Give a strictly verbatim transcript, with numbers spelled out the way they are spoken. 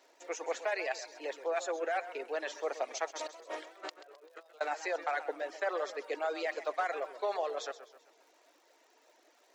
presupuestarias, y les puedo asegurar que buen esfuerzo nos ha costado la nación para convencerlos de que no había que tocarlo, como los